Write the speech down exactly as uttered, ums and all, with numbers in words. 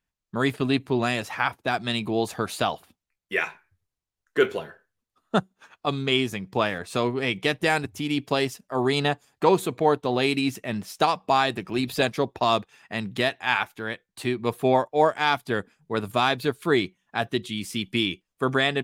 Marie-Philippe Poulin has half that many goals herself. Yeah. Good player. Amazing player. So, hey, get down to T D Place Arena, go support the ladies, and stop by the Glebe Central Pub and get after it to before or after, where the vibes are free at the G C P. For Brandon